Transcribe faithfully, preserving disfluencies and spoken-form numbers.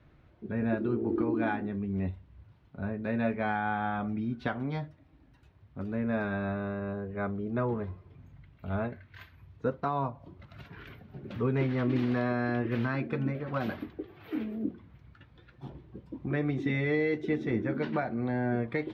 Đây là đôi bồ câu gà nhà mình này. Đấy, đây là gà mí trắng nhé. Còn đây là gà mí nâu này. Đấy, rất to. Đôi này nhà mình là gần hai cân đấy các bạn ạ. Hôm nay mình sẽ chia sẻ cho các bạn cách